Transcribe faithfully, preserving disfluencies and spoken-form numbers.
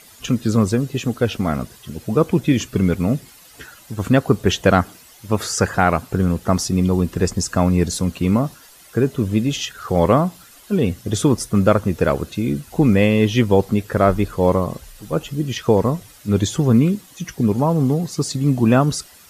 чунат извънземни, ти ще му кажеш майната ти. Но когато отидеш, примерно, в някоя пещера, в Сахара, примерно там са едни много интересни скални рисунки има, където видиш хора, нали, рисуват стандартните работи, коне, животни, крави, хора. Обаче видиш хора, нарисувани всичко нормално, но с един голям